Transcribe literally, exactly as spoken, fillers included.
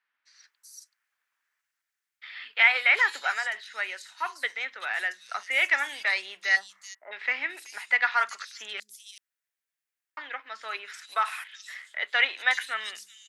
يعني العيلة هتبقى ملل شوية، صحاب الدنيا بتبقى ألذ، أصل هي كمان بعيدة، فاهم، محتاجة حركة كتير، نروح مصايف بحر، الطريق ماكسيمم